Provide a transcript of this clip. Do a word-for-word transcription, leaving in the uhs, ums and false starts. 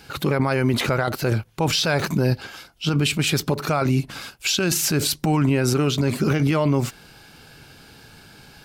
które mają mieć charakter powszechny, żebyśmy się spotkali wszyscy wspólnie z różnych regionów.